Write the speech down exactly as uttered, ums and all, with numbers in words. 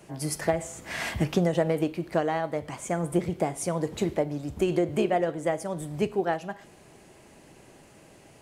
du stress, qui n'a jamais vécu de colère, d'impatience, d'irritation, de culpabilité, de dévalorisation, du découragement.